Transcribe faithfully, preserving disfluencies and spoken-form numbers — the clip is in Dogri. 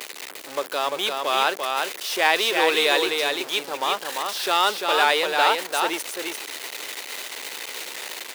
मकामी पार्क शहरी रोले आली जिंदगी थमां शांत पलायन दा